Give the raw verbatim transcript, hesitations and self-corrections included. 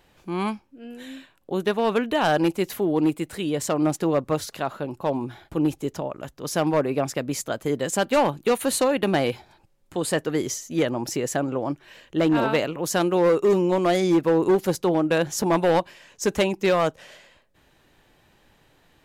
Mm. Mm. Och det var väl där nittiotvå nittiotre som den stora börskraschen kom på nittiotalet. Och sen var det ganska bistra tider. Så att ja, jag försörjde mig på sätt och vis genom C S N-lån länge ja. och väl. Och sen då ung och naiv och oförstående som man var, så tänkte jag att